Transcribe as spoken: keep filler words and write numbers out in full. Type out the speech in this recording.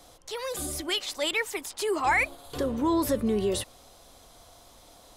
Can we switch later if it's too hard? The rules of New Year's